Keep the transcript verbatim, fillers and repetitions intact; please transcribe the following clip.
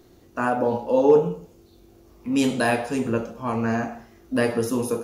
ta bong ôn miền đại khơi vật phòn ná đại của xuồng